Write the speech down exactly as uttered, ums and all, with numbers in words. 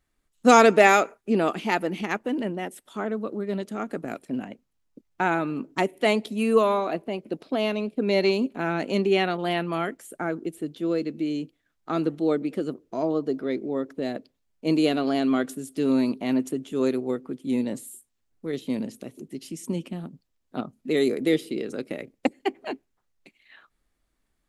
thought about, you know, haven't happened, and that's part of what we're going to talk about tonight. Um, I thank you all. I thank the Planning Committee, uh, Indiana Landmarks. I, it's a joy to be on the board because of all of the great work that Indiana Landmarks is doing, and it's a joy to work with Eunice. Where's Eunice? I think, did she sneak out? Oh, there you are. There she is. Okay.